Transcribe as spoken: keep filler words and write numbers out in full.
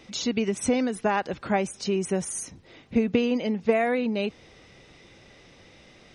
should be the same as that of Christ Jesus, who being in very nature